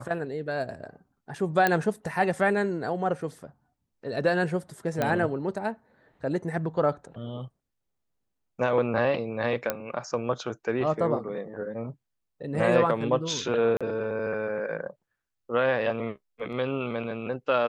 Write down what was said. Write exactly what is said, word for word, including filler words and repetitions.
فعلا ايه بقى، اشوف بقى، انا شفت حاجه فعلا اول مره اشوفها. الاداء اللي انا شفته في كاس العالم اه. والمتعه خلتني احب الكوره اكتر. اه. لا، والنهائي النهائي كان أحسن ماتش في اه التاريخ يقولوا طبعا. يعني فاهم؟ النهائي النهائي طبعا كان كان له. ماتش آه، رايح يعني من من إن أنت